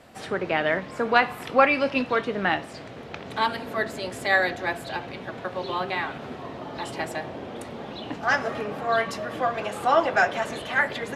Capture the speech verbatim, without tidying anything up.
We're together. So what's what are you looking forward to the most? I'm looking forward to seeing Sarah dressed up in her purple ball gown as Tessa. I'm looking forward to performing a song about Cassie's characters.